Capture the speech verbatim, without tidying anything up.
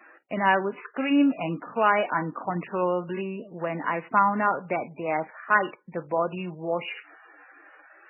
and I would scream and cry uncontrollably when I found out that they had hid the body wash